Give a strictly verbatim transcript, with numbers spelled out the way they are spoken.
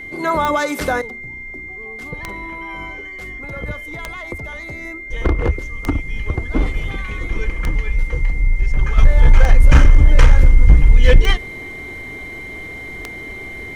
No a wife time. Mm-hmm. Me love you for your lifetime. Yeah, True T V, where we can get good and good. This the welcome back. Who you did?